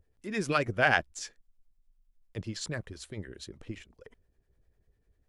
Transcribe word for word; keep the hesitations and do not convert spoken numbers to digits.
It is like that." And he snapped his fingers impatiently.